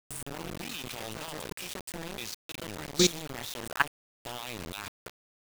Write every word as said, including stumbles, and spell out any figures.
knowledge. We